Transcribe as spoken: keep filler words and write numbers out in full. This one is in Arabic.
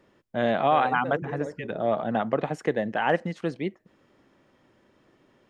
اه آه، انا فانت عامه قول لي حاسس رايك كده، فيه. اه انا برضو حاسس كده. انت عارف نيد فور سبيد؟